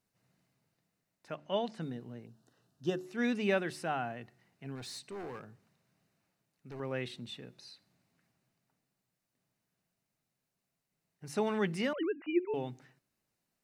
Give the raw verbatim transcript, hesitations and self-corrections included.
to ultimately get through the other side and restore the relationships. And so when we're dealing with people